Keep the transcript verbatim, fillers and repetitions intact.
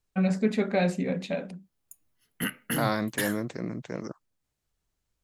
No escucho casi bachata. Ah, entiendo, entiendo, entiendo.